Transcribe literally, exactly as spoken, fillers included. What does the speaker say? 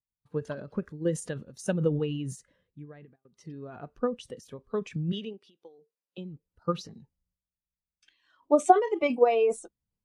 with a quick list of, of some of the ways you write about to uh, approach this, to approach meeting people in person. Well, some of the big ways